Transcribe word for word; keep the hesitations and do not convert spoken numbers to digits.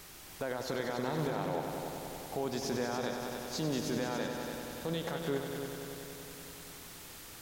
だがそれが何であろう、口実であれ真実であれ、とにかく